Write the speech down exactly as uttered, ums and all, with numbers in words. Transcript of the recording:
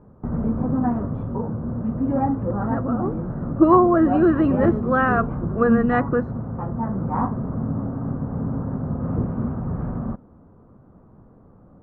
Who was using this lab when the necklace?